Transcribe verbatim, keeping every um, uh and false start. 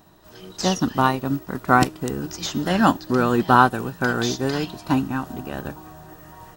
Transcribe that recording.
Doesn't bite them or try to. They don't really bother with her either. They just hang out together.